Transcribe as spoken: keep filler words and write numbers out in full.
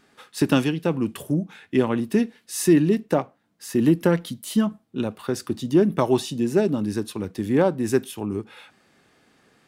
C'est un véritable trou, et en réalité, c'est l'État. C'est l'État qui tient la presse quotidienne, par aussi des aides, hein, des aides sur la T V A, des aides sur le...